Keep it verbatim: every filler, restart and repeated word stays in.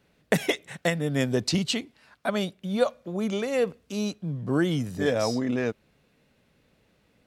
And then in the teaching, I mean, you, we live, eat, and breathe this. Yeah, we live.